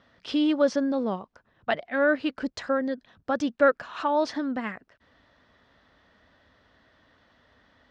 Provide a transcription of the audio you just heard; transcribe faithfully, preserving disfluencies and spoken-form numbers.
Key was in the lock, but ere he could turn it, Buddy Girk hauled him back.